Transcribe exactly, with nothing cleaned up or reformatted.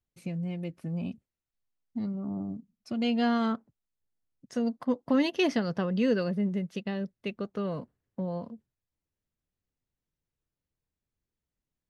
ですよね、別に。あの、それが、そのコ、コミュニケーションの多分流度が全然違うってことを、